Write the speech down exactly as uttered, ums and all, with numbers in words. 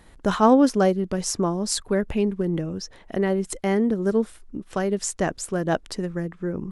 The hall was lighted by small, square-paned windows, and at its end a little f- flight of steps led up to the red room.